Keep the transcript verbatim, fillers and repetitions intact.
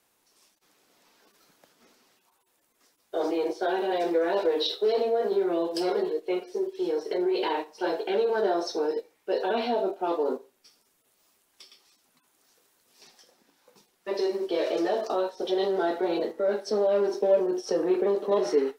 On the inside, I am your average twenty-one-year-old woman who thinks and feels and reacts like anyone else would, but I have a problem. I didn't get enough oxygen in my brain at birth, so I was born with cerebral palsy.